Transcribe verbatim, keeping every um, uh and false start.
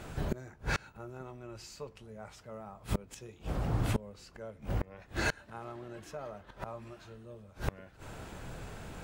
And then I'm going to subtly ask her out for a tea, for a scone. Yeah. And I'm going to tell her how much I love her. Yeah.